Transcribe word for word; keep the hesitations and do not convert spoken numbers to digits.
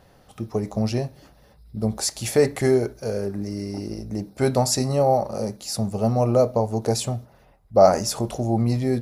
surtout pour les congés. Donc, ce qui fait que euh, les, les peu d'enseignants euh, qui sont vraiment là par vocation, bah, ils se retrouvent au milieu